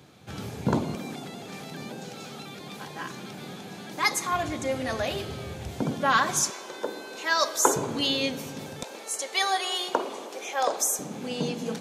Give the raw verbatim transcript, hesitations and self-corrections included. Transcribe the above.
Like that. That's harder to do in a leap, but helps with stability, it helps with your